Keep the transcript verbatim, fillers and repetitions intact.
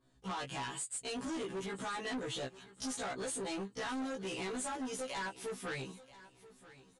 Podcasts included with your Prime membership. To start listening, download the Amazon Music app for free.